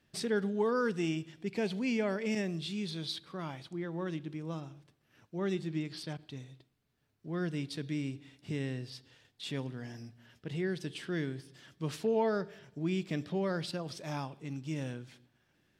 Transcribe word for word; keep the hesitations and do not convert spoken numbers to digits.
considered worthy because we are in Jesus Christ. We are worthy to be loved, worthy to be accepted, worthy to be His children. But here's the truth. Before we can pour ourselves out and give,